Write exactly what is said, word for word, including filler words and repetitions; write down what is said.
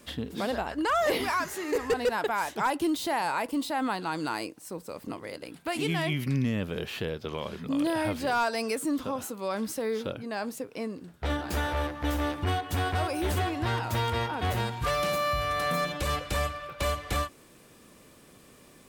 Run it back. No, we're absolutely not running that back. I can share. I can share my limelight, sort of, not really. But you, you know, you've never shared a limelight. No, have darling, you? It's impossible. I'm so, so, you know, I'm so in. Oh, wait, who's doing it now?